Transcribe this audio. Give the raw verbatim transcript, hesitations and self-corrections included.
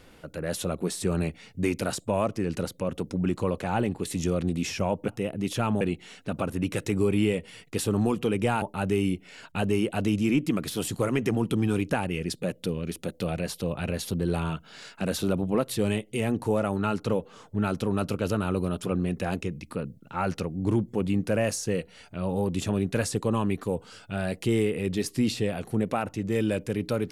Adesso la questione dei trasporti, del trasporto pubblico locale in questi giorni di shop, diciamo da parte di categorie che sono molto legate a dei, a dei, a dei diritti, ma che sono sicuramente molto minoritarie rispetto, rispetto al, resto, al, resto della, al resto della popolazione. E ancora un altro, un altro, un altro caso analogo, naturalmente anche di altro gruppo di interesse eh, o diciamo di interesse economico eh, che gestisce alcune parti del territorio